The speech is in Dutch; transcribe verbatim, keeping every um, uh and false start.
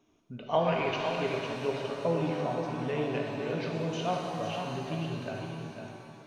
De allereerste keer dat ik dokter Olifant in leeuwen en neushoorns zag, was in de dierentuin.